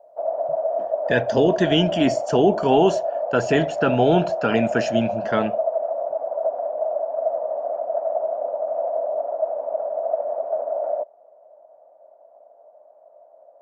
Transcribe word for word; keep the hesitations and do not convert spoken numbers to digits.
Der tote Winkel ist so groß, dass selbst der Mond darin verschwinden kann.